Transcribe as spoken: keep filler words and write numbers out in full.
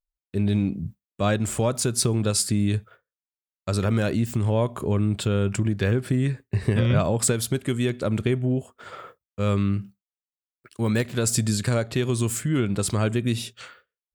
in den beiden Fortsetzungen, dass die, also da haben ja Ethan Hawke und äh, Julie Delpy mhm. ja auch selbst mitgewirkt am Drehbuch. Ähm, und man merkte, dass die diese Charaktere so fühlen, dass man halt wirklich